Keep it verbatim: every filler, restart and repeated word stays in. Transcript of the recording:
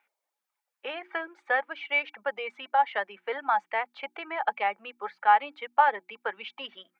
एह् फिल्म सर्वश्रेश्ठ बदेसी भाशा दी फिल्म आस्तै छित्तिमें अकैडमी पुरस्कारें च भारत दी प्रविश्टी ही।